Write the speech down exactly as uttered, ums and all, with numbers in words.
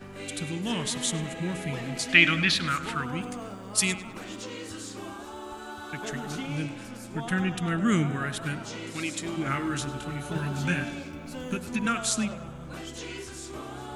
to the loss of so much morphine and stayed on this amount for a week. See, like treatment, and then returned into my room where I spent twenty-two hours of the twenty-four on the bed, but did not sleep